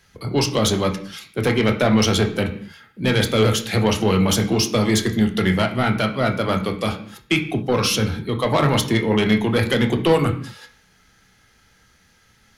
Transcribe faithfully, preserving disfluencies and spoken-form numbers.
uskoisivat ja tekivät tämmöisen sitten neljäsataayhdeksänkymmentä hevosvoimaisen kuusisataaviisikymmentä newtonin vääntä, vääntävän tota, pikkuporschen, joka varmasti oli niin kuin, ehkä niin kuin ton